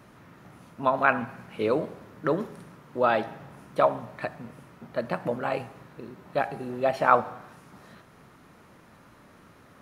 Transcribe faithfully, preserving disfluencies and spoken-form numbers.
mong anh hiểu đúng về trong tỉnh thất Bồng Lai ra, ra sao.